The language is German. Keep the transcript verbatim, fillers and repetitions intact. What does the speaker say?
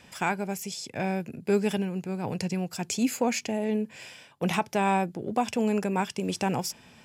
Frage, was sich äh, Bürgerinnen und Bürger unter Demokratie vorstellen und habe da Beobachtungen gemacht, die mich dann aufs